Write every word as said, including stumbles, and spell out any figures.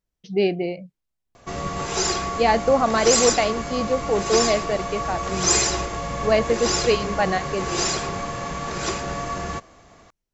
दे दे, या तो हमारे वो टाइम की जो फोटो है सर के साथ में वो ऐसे कुछ फ्रेम बना के दे।